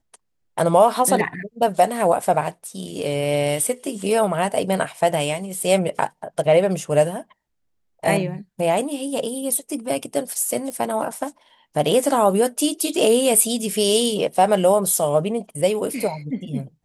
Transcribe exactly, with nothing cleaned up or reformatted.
انا مره حصل لا. ده في بنها واقفه بعتي آه، ست كبيره ومعاها تقريبا احفادها يعني، بس هي م- غالبا مش ولادها. آه، ايوه. فيعني هي ايه، هي ست كبيره جدا في السن، فانا واقفه فلقيت العربيات تي تي ايه يا سيدي في ايه، فاهمه اللي هو مستغربين انت ازاي وقفتي وعديتيها.